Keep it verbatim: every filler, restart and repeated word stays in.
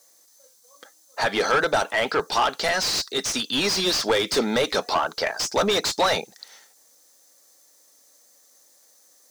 Have you heard about Anchor Podcasts? It's the easiest way to make a podcast. Let me explain.